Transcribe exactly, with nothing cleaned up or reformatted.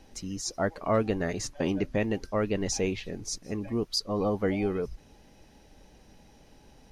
These are organised by independent organisations and groups all over Europe.